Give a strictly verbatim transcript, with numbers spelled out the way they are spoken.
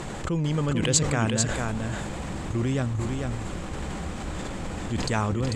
พรุ่งนี้มันมันหยุดราชการนะรู้หรือยังรู้หรือยังหยุดยาวด้วย